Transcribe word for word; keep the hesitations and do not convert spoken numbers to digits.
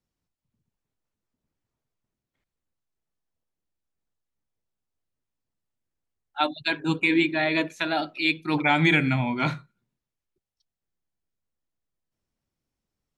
अब अगर धोखे भी खाएगा तो साला एक प्रोग्राम ही रनना होगा।